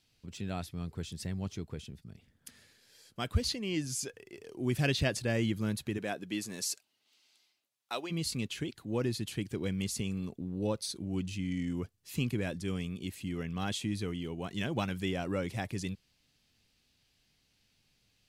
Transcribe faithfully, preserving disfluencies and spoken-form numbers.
I want you to ask me one question, Sam. What's your question for me? My question is, we've had a chat today. You've learned a bit about the business. Are we missing a trick? What is the trick that we're missing? What would you think about doing if you were in my shoes or you're one, you know, one of the uh, rogue hackers in?